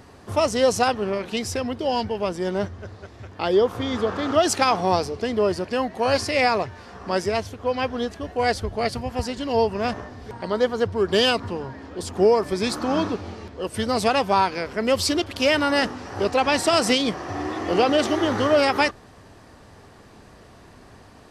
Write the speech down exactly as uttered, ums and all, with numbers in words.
Fazer, sabe? Quem ser muito homem pra fazer, né? Aí eu fiz, eu tenho dois carros rosa, eu tenho dois, eu tenho um Corsa e ela. Mas essa ficou mais bonita que o Corsa, que o Corsa eu vou fazer de novo, né? Eu mandei fazer por dentro, os coros, fazer isso tudo. Eu fiz nas horas vagas. A minha oficina é pequena, né? Eu trabalho sozinho. Eu já mesmo com pintura, já faz